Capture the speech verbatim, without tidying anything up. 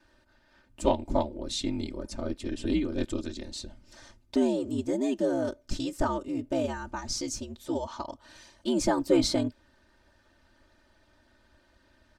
状况，我心里我才会觉得说，诶，我在做这件事。对你的那个提早预备啊，把事情做好，印象最深。